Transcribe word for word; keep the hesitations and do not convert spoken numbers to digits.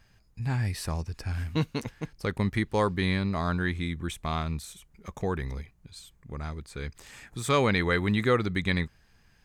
nice all the time. It's like when people are being ornery, he responds accordingly, is what I would say. So anyway, when you go to the beginning,